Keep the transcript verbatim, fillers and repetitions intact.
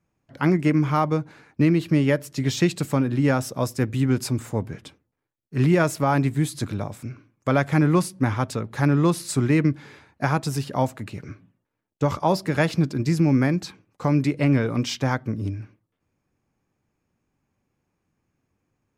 angegeben habe, nehme ich mir jetzt die Geschichte von Elias aus der Bibel zum Vorbild. Elias war in die Wüste gelaufen, weil er keine Lust mehr hatte, keine Lust zu leben, er hatte sich aufgegeben. Doch ausgerechnet in diesem Moment kommen die Engel und stärken ihn.